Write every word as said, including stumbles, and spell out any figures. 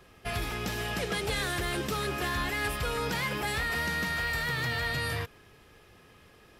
Y mañana encontrarás tu verdad.